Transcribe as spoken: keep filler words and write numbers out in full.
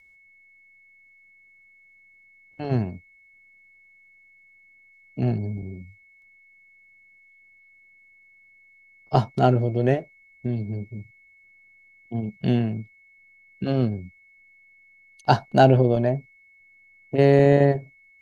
うん。うん。あ、なるほどね。うん、うん、うん、うん、うん。あ、なるほどね。ええ